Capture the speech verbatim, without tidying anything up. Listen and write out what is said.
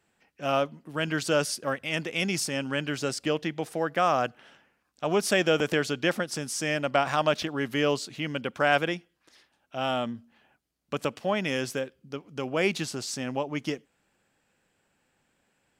uh, renders us, or and any sin renders us guilty before God. I would say, though, that there's a difference in sin about how much it reveals human depravity. Um, but the point is that the, the wages of sin, what we get